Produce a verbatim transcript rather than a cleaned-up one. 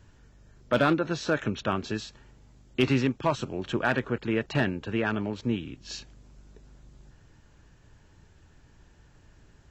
But under the circumstances, it is impossible to adequately attend to the animal's needs.